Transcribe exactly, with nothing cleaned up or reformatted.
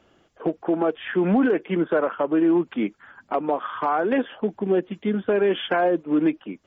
حکومت شمول ټیم سره خبرې وکړي اما خالص حکومتي ټیم سره شاید ونه کی